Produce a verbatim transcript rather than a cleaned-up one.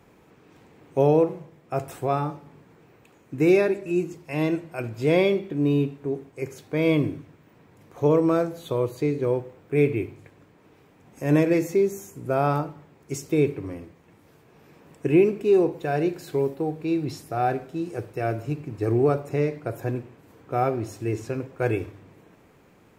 or athva there is an urgent need to expand formal sources of credit. Analysis the statement. ऋण के औपचारिक स्रोतों के विस्तार की अत्यधिक जरूरत है, कथन का विश्लेषण करें।